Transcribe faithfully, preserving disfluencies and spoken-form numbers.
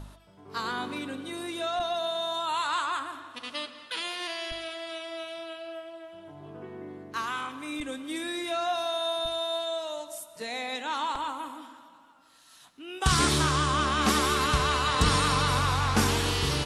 I'm in New York. I'm in New York State. My